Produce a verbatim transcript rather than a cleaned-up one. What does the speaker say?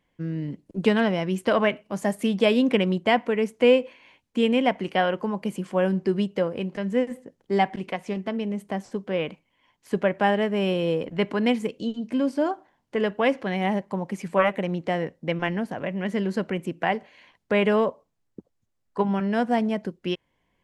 Mm, yo no lo había visto. A ver, o sea, sí, ya hay en cremita, pero este tiene el aplicador como que si fuera un tubito. Entonces, la aplicación también está súper, súper padre de, de ponerse. Incluso te lo puedes poner a- como que si fuera cremita de, de manos. A ver, no es el uso principal, pero como no daña tu piel.